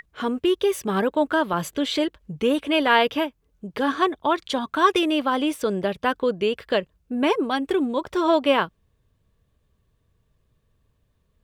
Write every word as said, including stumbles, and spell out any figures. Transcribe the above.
हम्पी के स्मारकों का वास्तुशिल्प देखने लायक है। गहन और चौंका देने वाली सुंदरता को देखकर मैं मंत्रमुग्ध हो गया।